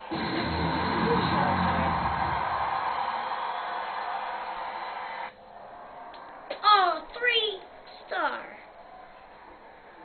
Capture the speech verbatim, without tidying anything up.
Oh, three star.